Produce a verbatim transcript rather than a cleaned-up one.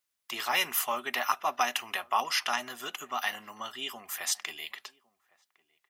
Die Reihenfolge der Abarbeitung der Bausteine wird über eine Nummerierung festgelegt.